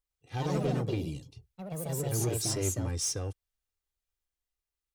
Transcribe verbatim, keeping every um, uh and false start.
Had I been obedient, I would have saved myself